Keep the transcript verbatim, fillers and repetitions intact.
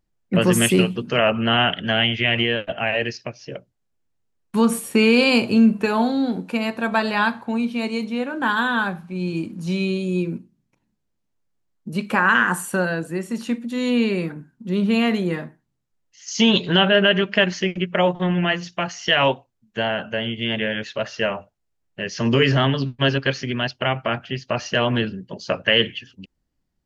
E fazer mestrado, você, doutorado na, na engenharia aeroespacial. você então quer trabalhar com engenharia de aeronave, de, de caças, esse tipo de, de engenharia. Sim, na verdade eu quero seguir para o ramo mais espacial da, da engenharia aeroespacial. É, são dois ramos, mas eu quero seguir mais para a parte espacial mesmo, então satélite,